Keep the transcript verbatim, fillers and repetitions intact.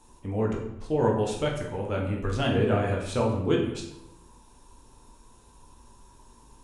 A more deplorable spectacle than he presented I have seldom witnessed.